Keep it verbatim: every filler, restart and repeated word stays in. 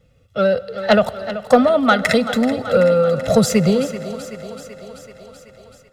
Euh, alors, alors, comment malgré tout euh, procéder